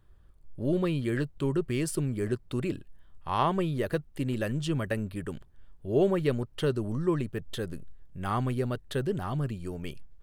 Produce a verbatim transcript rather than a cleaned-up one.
ஊமை யெழுத்தொடு பேசும் எழுத்துறில் ஆமை யகத்தினி லஞ்சு மடங்கிடும் ஓமய முற்றது உள்ளொளி பெற்றது நாமய மற்றது நாமறி யோமே.